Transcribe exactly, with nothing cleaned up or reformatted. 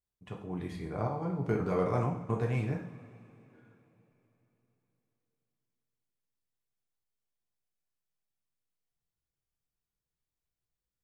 mucha publicidad o algo, pero la verdad no, no tenía idea.